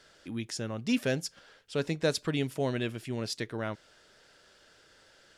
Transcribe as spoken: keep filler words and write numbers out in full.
weeks in on defense. So I think that's pretty informative if you want to stick around.